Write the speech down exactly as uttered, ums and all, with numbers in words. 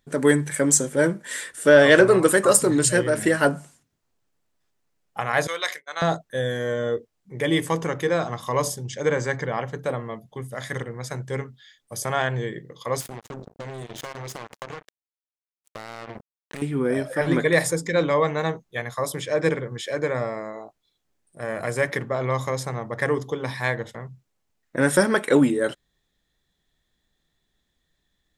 بوينت خمسة فاهم. اه فغالبا فانا دفعتي اصلا مش هيبقى فيها يعني. حد. انا عايز اقول لك ان انا آه، جالي فتره كده انا خلاص مش قادر اذاكر. عارف انت لما بتكون في اخر مثلا ترم، بس انا يعني خلاص المفروض قدامي شهر مثلا اتخرج. ايوه ايوه جالي جالي فاهمك. احساس كده اللي هو ان انا يعني خلاص مش قادر مش قادر أ- آه، اذاكر بقى، اللي هو خلاص انا بكروت كل حاجه، فاهم. انا فاهمك قوي يعني.